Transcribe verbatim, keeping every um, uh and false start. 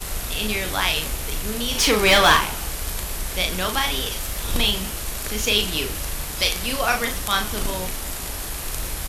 in your life that you need to realize that nobody is coming to save you, that you are responsible